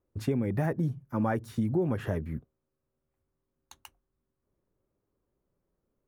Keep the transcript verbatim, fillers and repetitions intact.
ce mai daɗi a maki goma sha biyu.